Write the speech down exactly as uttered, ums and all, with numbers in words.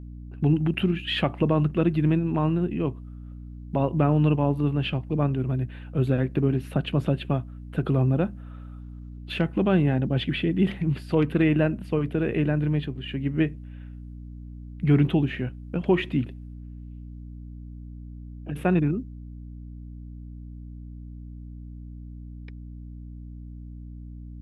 Bu, bu tür şaklabanlıklara girmenin mantığı yok. Ba- Ben onları bazılarına şaklaban diyorum. Hani özellikle böyle saçma saçma takılanlara. Şaklaban yani başka bir şey değil. Soytarı eğlen soytarı eğlendirmeye çalışıyor gibi bir görüntü oluşuyor. Ve hoş değil. E, sen ne dedin?